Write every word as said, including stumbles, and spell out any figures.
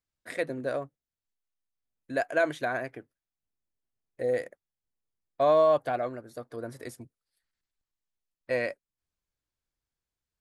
خاتم ده اه. لا لا مش العناكب. اه. آه، بتاع العملة بالظبط، وده نسيت اسمه. آه